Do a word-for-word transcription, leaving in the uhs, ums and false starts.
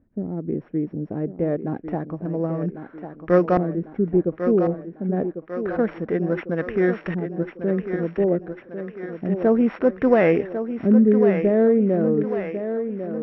For obvious reasons, I dared not tackle him alone. Brogard is too big a fool, and that cursed Englishman appears to have the strength of a bullock. And so he slipped away, under your very nose.